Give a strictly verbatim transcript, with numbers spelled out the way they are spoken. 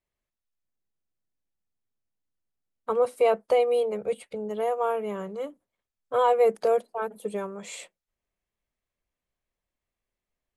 Ama fiyatta eminim üç bin liraya var yani. Ha evet, dört saat sürüyormuş.